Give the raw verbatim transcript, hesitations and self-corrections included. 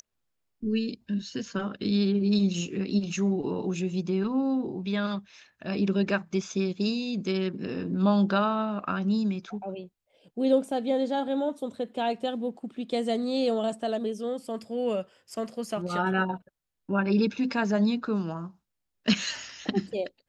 Oui, euh, c'est ça. Il, il, jou- il joue aux aux jeux vidéo ou bien euh, il regarde des séries, des euh, mangas, animes et tout. Ah oui. Oui, donc ça vient déjà vraiment de son trait de caractère beaucoup plus casanier et on reste à la maison sans trop, euh, sans trop sortir. Voilà. Voilà, il est plus casanier que moi. Ok.